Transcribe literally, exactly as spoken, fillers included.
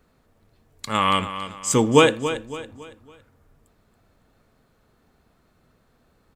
Um, so what? So what, what, what, what?